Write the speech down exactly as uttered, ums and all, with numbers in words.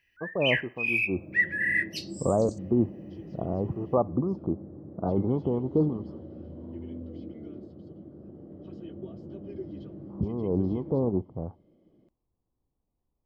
Não conhece o som de V. Lá é B. Aí se você falar Blink, aí eles entendem que é Link. Sim, eles entendem, cara.